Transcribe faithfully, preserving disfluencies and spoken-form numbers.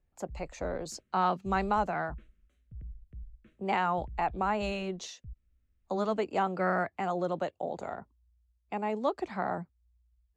of pictures of my mother now at my age, a little bit younger and a little bit older. And I look at her